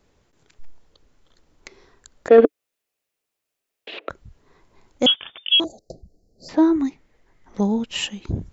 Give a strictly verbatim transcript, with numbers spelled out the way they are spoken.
самый лучший